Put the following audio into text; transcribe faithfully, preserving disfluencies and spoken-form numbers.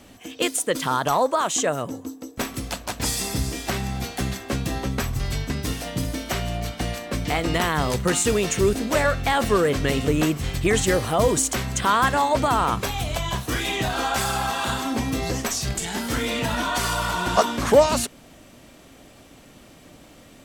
It's the Todd Albaugh Show. And now, pursuing truth wherever it may lead, here's your host, Todd Albaugh. Across